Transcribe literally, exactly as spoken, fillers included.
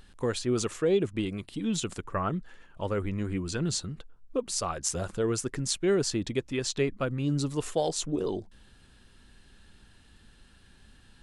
Of course, he was afraid of being accused of the crime, although he knew he was innocent. But besides that, there was the conspiracy to get the estate by means of the false will.